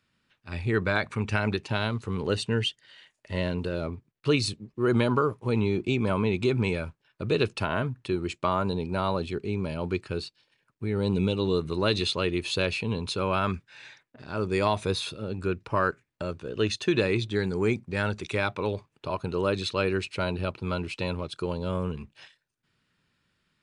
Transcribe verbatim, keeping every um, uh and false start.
I hear back from time to time from listeners, and uh, please remember when you email me to give me a, a bit of time to respond and acknowledge your email, because we are in the middle of the legislative session, and so I'm out of the office a good part of at least two days during the week down at the Capitol, talking to legislators, trying to help them understand what's going on and